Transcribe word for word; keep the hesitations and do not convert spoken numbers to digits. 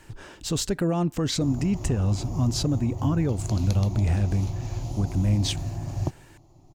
So stick around for some details on some of the audio fun that I'll be having with the mainstream.